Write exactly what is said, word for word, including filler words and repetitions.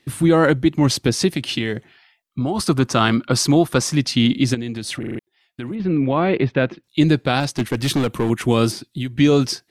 If we are a bit more specific here, most of the time, a small facility is an industry. The reason why is that in the past, the traditional approach was you build